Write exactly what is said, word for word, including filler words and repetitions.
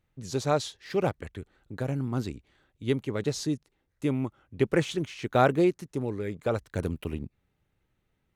زٕ ساس شُراہ پیٹھٕ گھرن منٛزٕے، ییٚمہِ کہِ وجہ سۭتۍ تِم ڈپریشنٕکۍ شکار گٔیہِ تہٕ تِمو لٲگۍ غلط قدم تُلٕنۍ۔